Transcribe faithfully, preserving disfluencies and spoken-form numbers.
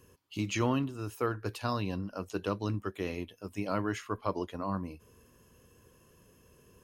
He joined the third Battalion of the Dublin Brigade of the Irish Republican Army.